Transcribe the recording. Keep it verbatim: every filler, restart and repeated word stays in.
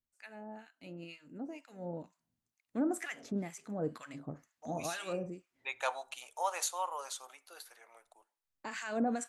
Máscara, eh, no sé, como una máscara china, así como de conejo, o Uy, algo sí, así. de kabuki, o de zorro, de zorrito estaría muy cool. Ajá, una más